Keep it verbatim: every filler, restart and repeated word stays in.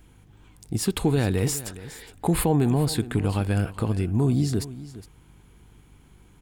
Ils se trouvaient à l'est, conformément à ce que leur avait accordé Moïse.